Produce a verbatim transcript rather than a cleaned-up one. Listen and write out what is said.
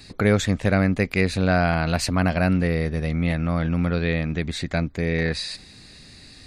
Creo sinceramente que es la, la semana grande de Daimiel, ¿no? El número de, de visitantes